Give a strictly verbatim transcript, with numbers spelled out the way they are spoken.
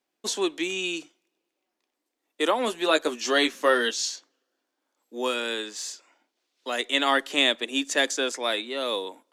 This would be, it'd almost be like if Dre First was like in our camp and he texts us like, yo,